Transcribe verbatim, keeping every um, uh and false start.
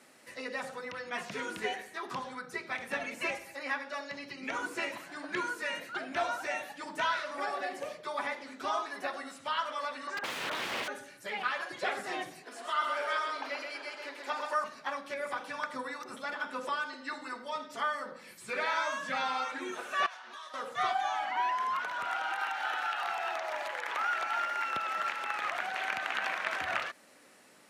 And your desk when you're in Massachusetts. They will call you a dick back in seventy-six, and you haven't done anything new since. You nuisance with no sense. You'll die of irrelevance. Go ahead, you can call me the devil. You spot him, I love you. Say hi to the Jeffersons and smile around me. Yeah, yeah, yeah, yeah, come firm. I don't care if I kill my career with this letter. I'm confining you in one term. Sit down, John. You fat motherfucker.